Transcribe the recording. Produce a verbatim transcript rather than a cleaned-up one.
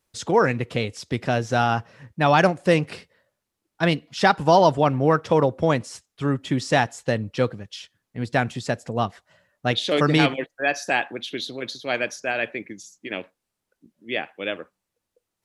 score indicates, because uh, now I don't think, I mean, Shapovalov won more total points through two sets than Djokovic. He was down two sets to love. Like Showed for me, that stat, which, which, which is why that stat I think is, you know, yeah, whatever.